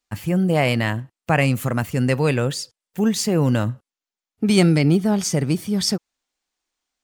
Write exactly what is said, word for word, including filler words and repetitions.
Acción de AENA. Para información de vuelos, pulse uno. Bienvenido al servicio seguro.